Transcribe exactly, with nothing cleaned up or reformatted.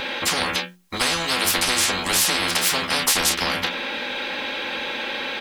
Report. Mail notification received from access point.